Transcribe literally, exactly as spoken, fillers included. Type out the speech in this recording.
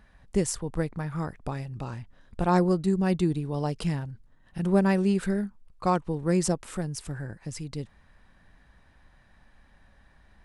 This will break my heart by and by, but I will do my duty while I can, and when I leave her, God will raise up friends for her as he did